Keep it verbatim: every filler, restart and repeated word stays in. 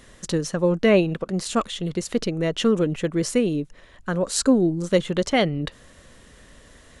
Pastors have ordained what instruction it is fitting their children should receive, and what schools they should attend.